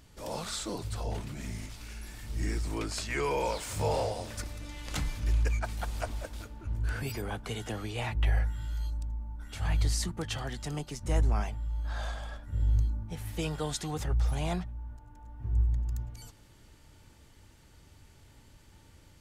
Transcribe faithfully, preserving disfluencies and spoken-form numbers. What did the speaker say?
Also told me it was your fault. Krieger updated the reactor. Tried to supercharge it to make his deadline. If Phin goes through with her plan,